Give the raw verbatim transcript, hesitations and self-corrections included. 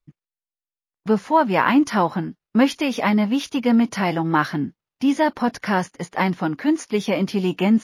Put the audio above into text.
Bevor wir eintauchen, möchte ich eine wichtige Mitteilung machen. Dieser Podcast ist ein von künstlicher Intelligenz